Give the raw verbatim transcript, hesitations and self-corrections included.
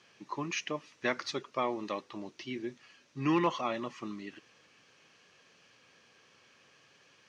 im Kunststoff-, Werkzeugbau und Automotive nur noch einer von mehreren.